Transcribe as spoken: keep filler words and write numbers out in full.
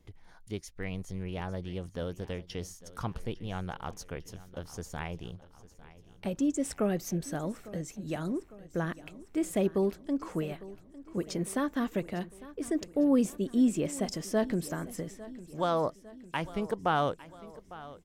the experience and reality of those that are just completely on the outskirts of, of society. Eddie describes himself as young, black, disabled and queer, which in South Africa isn't always the easiest set of circumstances. Well, I think about